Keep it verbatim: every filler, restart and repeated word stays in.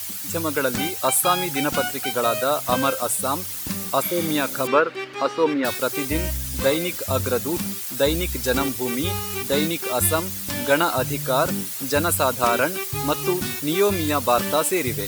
ಮಾಧ್ಯಮಗಳಲ್ಲಿ ಅಸ್ಸಾಮಿ ದಿನಪತ್ರಿಕೆಗಳಾದ ಅಮರ್ ಅಸ್ಸಾಂ, ಅಸೋಮಿಯಾ ಖಬರ್, ಅಸೋಮಿಯಾ ಪ್ರತಿದಿನ್, ದೈನಿಕ್ ಅಗ್ರದೂತ್, ದೈನಿಕ್ ಜನಂಭೂಮಿ, ದೈನಿಕ್ ಅಸಮ್, ಗಣ ಅಧಿಕಾರ್, ಜನಸಾಧಾರಣ್ ಮತ್ತು ನಿಯೋಮಿಯಾ ವಾರ್ತಾ ಸೇರಿವೆ.